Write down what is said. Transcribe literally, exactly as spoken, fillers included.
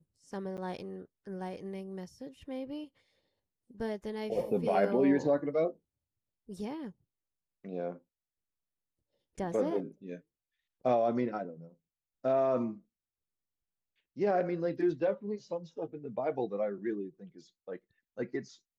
some enlighten enlightening message, maybe. But then I what, the feel Bible you're talking about? Yeah. Yeah. Does but it? Then, yeah. Oh, I mean, I don't know. Um, yeah, I mean, like, there's definitely some stuff in the Bible that I really think is like, like it's